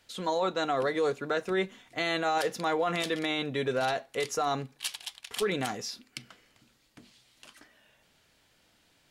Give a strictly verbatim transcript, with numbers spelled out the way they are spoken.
smaller than a regular three by three, and uh, it's my one-handed main due to that. It's um pretty nice.